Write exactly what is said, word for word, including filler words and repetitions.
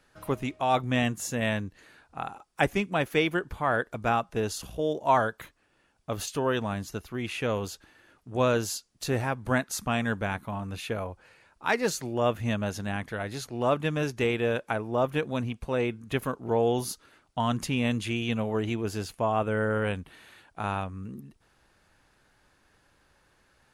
with the augments, and uh, I think my favorite part about this whole arc of storylines, the three shows, was to have Brent Spiner back on the show. I just love him as an actor. I just loved him as Data. I loved it when he played different roles on T N G, you know, where he was his father, and um,